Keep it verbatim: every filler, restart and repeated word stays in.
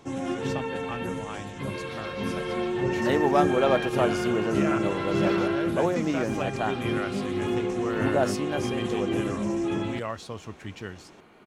something underlying in those currents. Naye bw'obanga olaba tosaziziweza zonna nga bwebazalwa bawe miliyoni ataano nga sirina ssente wadde. We are social creatures.